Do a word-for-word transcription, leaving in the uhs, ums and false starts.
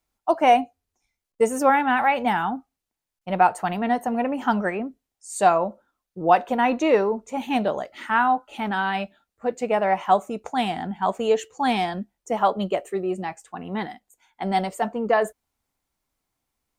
okay, this is where I'm at right now. In about twenty minutes, I'm going to be hungry. So what can I do to handle it? How can I put together a healthy plan, healthy-ish plan to help me get through these next twenty minutes? And then if something does